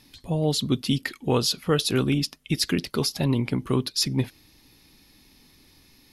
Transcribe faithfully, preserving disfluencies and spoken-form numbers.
Paul's Boutique was first released, its critical standing improved significantly.